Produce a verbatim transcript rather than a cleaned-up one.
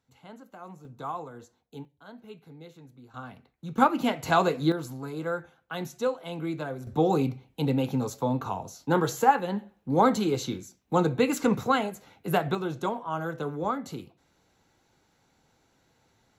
tens of thousands of dollars in unpaid commissions behind. You probably can't tell that years later, I'm still angry that I was bullied into making those phone calls. Number seven, warranty issues. One of the biggest complaints is that builders don't honor their warranty.